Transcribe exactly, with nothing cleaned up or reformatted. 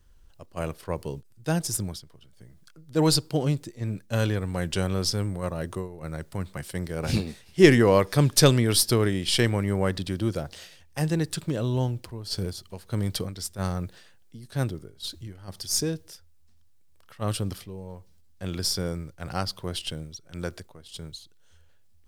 a pile of rubble. That is the most important thing. There was a point in earlier in my journalism where I go and I point my finger and here you are, come tell me your story. Shame on you. Why did you do that? And then it took me a long process of coming to understand you can't do this. You have to sit, crouch on the floor and listen and ask questions and let the questions